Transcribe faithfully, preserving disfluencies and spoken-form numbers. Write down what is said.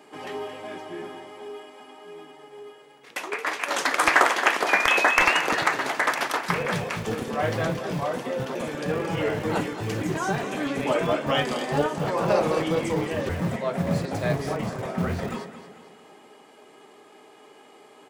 Right down to the market. Right, right, right. Syntax.